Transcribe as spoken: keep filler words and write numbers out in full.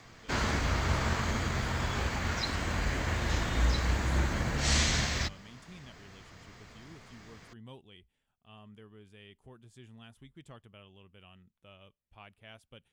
maintain that relationship with you if you worked remotely. Um, there was a court decision last week. We talked about it a little bit on the podcast, but